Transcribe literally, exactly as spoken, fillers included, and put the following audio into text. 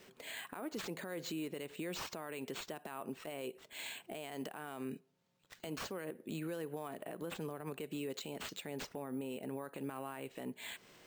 I would just encourage you that if you're starting to step out in faith and um, and sort of you really want, uh, listen, Lord, I'm going to give you a chance to transform me and work in my life and